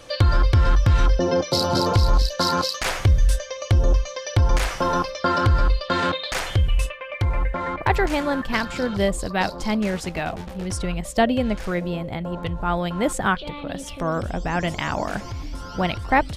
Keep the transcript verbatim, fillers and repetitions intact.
Roger Hanlon captured this about ten years ago. He was doing a study in the Caribbean and he'd been following this octopus for about an hour. When it crept